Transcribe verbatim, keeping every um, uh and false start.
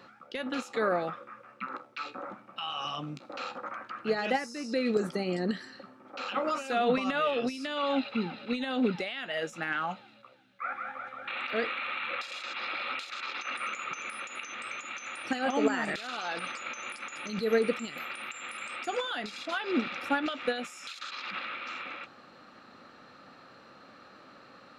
Get this girl. Um. Yeah, that big baby was Dan. I don't want so we know, bias. we know, who, we know who Dan is now. Right. Climb up oh the ladder. Oh my god! And get ready to panic. Come on, climb, climb up this.